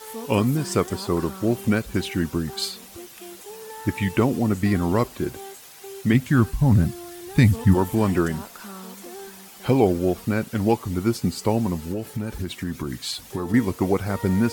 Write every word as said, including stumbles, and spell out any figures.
On this episode of WolfNet History Briefs, if you don't want to be interrupted, make your opponent think you are blundering. Hello WolfNet, and welcome to this installment of WolfNet History Briefs, where we look at what happened this